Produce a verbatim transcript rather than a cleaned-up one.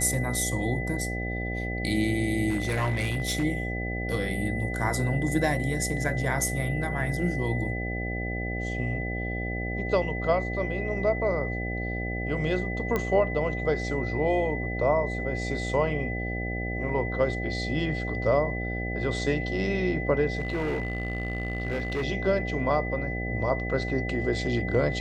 cenas soltas e geralmente, e no caso, eu não duvidaria se eles adiassem ainda mais o jogo. Sim. Então, no caso também não dá pra. Eu mesmo tô por fora de onde que vai ser o jogo e tal, se vai ser só em, em um local específico e tal. Mas eu sei que parece que, o, que é gigante o mapa, né? O mapa parece que, que vai ser gigante.